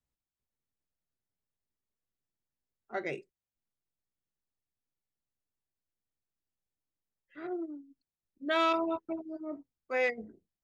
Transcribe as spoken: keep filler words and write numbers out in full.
Ok. No, pues